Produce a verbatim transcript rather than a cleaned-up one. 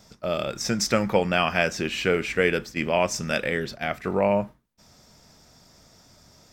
uh, since Stone Cold now has his show Straight Up Steve Austin that airs after Raw,